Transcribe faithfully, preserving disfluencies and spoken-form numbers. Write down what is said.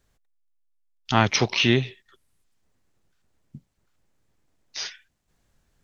Ha, çok iyi.